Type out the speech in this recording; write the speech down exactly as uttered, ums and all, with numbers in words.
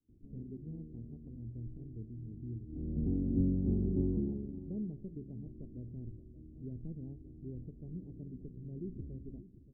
Selanjutnya tahap pengacasan bodi mobil. Dan masuk di tahap cat dasar. Biasanya, wheelset kami akan dicek kembali supaya tidak